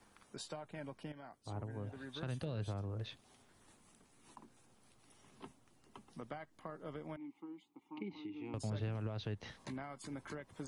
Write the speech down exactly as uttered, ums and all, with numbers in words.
The stock handle came out. So salen todas esas barbudas. The back part of it went in first, the front part ¿Qué sé yo? ¿Cómo se llama el vaso este? And now it's in the correct position.